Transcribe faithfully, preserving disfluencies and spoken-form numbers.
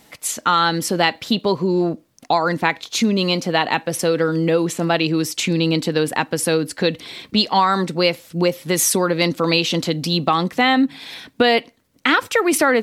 um, so that people who are in fact tuning into that episode or know somebody who is tuning into those episodes could be armed with with this sort of information to debunk them. But after we started